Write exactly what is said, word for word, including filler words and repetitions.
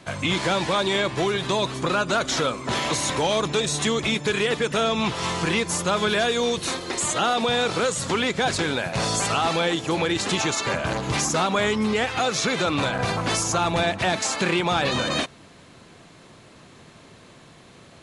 И компания Bulldog Production с гордостью и трепетом представляют самое развлекательное, самое юмористическое, самое неожиданное, самое экстремальное.